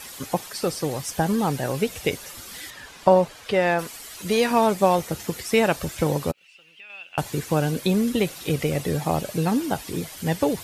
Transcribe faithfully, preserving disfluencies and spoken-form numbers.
också så spännande och viktigt. Och eh, vi har valt att fokusera på frågor som gör att vi får en inblick i det du har landat i med bok.